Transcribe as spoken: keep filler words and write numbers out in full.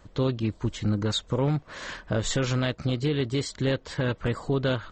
итоге Путин и «Газпром». Все же на этой неделе десять лет прихода